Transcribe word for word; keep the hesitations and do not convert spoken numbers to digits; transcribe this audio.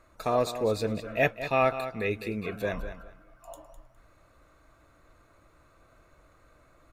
Cast was an epoch-making event.